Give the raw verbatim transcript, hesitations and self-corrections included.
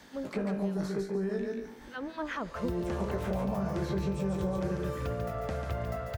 Porque eu não conversei com ele. Vamos lá, qualquer forma, isso a gente resolve.